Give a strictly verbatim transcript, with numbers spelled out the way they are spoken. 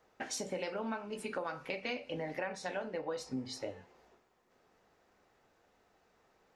se celebró un magnífico banquete en el Gran Salón de Westminster.